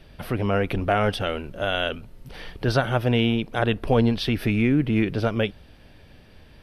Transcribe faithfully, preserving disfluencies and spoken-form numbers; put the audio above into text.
African-American baritone. Uh, does that have any added poignancy for you? Do you does that make